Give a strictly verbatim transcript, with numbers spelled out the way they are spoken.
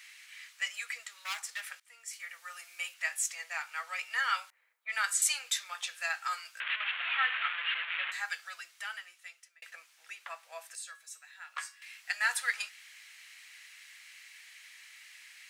that you can do lots of different things here to really make that stand out. Now, right now, you're not seeing too much of that on the heart on the shore because I haven't really done anything to make them leap up off the surface of the house. And that's where ink